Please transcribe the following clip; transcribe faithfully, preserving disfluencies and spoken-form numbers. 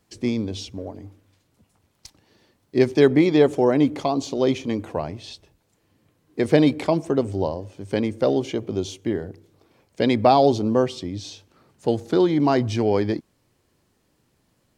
sixteen this morning. If there be therefore any consolation in Christ, if any comfort of love, if any fellowship of the Spirit, if any bowels and mercies, fulfill ye my joy, that